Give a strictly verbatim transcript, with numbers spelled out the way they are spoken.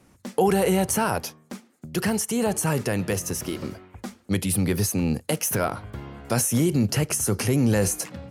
Oder eher zart? Du kannst jederzeit dein Bestes geben. Mit diesem gewissen Extra, was jeden Text so klingen lässt,